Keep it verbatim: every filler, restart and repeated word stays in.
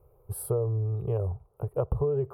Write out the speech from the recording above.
some, you know, a, a political